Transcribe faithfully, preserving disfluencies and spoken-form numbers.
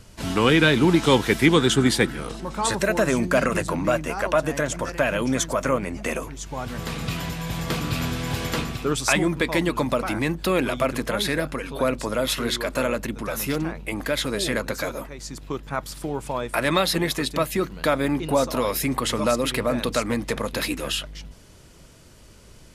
No era el único objetivo de su diseño. Se trata de un carro de combate capaz de transportar a un escuadrón entero. Hay un pequeño compartimento en la parte trasera por el cual podrás rescatar a la tripulación en caso de ser atacado. Además, en este espacio caben cuatro o cinco soldados que van totalmente protegidos.